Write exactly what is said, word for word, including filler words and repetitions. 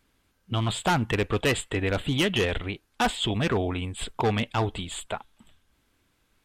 Nonostante le proteste della figlia Jerry, assume Rawlins come autista.